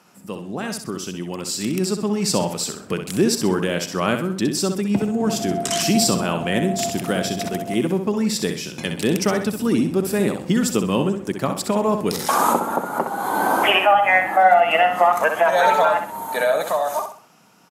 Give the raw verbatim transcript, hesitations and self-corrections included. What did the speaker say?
The last person you want to see is a police officer, but this DoorDash driver did something even more stupid. She somehow managed to crash into the gate of a police station and then tried to flee but failed. Here's the moment the cops caught up with her. Get out of the car. Get out of the car.